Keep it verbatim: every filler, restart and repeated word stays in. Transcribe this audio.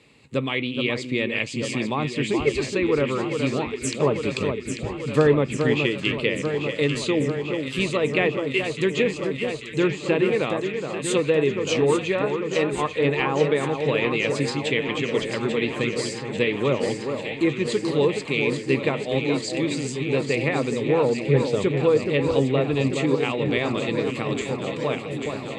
the mighty the E S P N mighty S E C monster, so he can just say whatever he wants. I like D K. Very much appreciate D K. And so he's like, guys, they're just, they're setting it up so that if Georgia and, and Alabama play in the S E C championship, which everybody thinks they will, if it's a close game, they've got all the excuses that they have in the world to put an eleven and two Alabama into the college football playoff.